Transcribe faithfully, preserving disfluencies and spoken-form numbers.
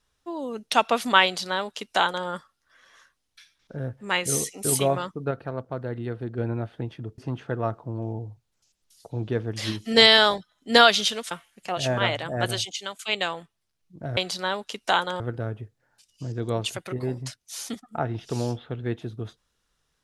O top of mind, né? O que tá na É, eu, mais em eu cima. gosto daquela padaria vegana na frente do... Se a gente foi lá com o, com o Giver disse. Não, não, a gente não foi. Aquela chama Era, era, mas a era. gente não foi, não. É, Depende, né? O que tá na. é verdade. Mas eu A gente gosto foi por daquele. conta. Ah, a gente tomou uns sorvetes gostosos.